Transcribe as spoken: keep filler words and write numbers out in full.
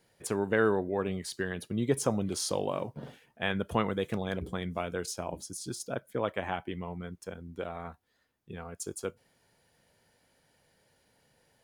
it's a very rewarding experience when you get someone to solo and the point where they can land a plane by themselves. It's just, I feel like a happy moment. And, uh, you know, it's, it's a,